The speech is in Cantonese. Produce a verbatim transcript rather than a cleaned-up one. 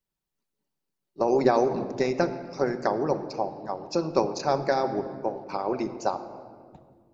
老友唔記得去九龍塘牛津道參加緩步跑練習